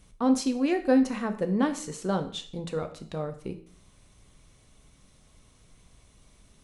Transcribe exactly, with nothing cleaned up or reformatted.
Auntie, we are going to have the nicest lunch, interrupted Dorothy.